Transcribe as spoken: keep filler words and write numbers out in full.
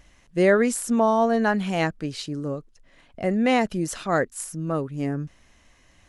Very small and unhappy she looked, and Matthew's heart smote him.